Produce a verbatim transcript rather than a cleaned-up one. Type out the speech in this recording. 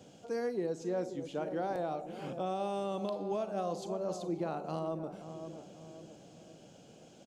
there. Yes, yes, you've shot your eye out. Um, what else? What else do we got? Um,